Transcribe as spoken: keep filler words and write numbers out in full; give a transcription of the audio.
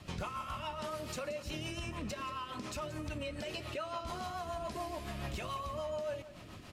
강철의 심장 천둥이 내게 펴고 겨울